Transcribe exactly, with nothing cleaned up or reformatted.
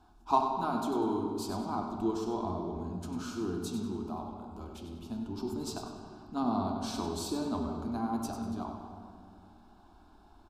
好，那就闲话不多说啊，我们正式进入到我们的这一篇读书分享。那首先呢，我要跟大家讲一讲